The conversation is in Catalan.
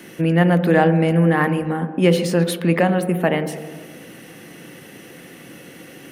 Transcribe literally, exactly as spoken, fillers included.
il·lumina naturalment una ànima, i així s'expliquen les diferències